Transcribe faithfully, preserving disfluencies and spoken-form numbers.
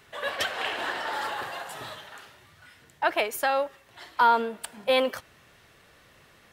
Okay, so um, in